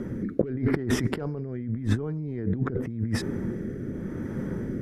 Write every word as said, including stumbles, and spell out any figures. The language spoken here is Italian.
quelli che si chiamano i bisogni educativi